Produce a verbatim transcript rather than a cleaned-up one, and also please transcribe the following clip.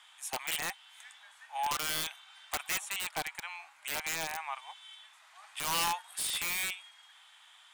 शामिल है और प्रदेश से ये कार्यक्रम दिया गया है हमारे को, जो सी